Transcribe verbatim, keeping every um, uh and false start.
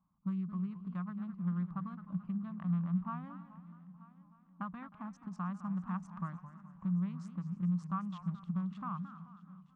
Will you believe the government of a republic, a kingdom, and an empire? Albert cast his eyes on the passport, then raised them in astonishment to Beauchamp.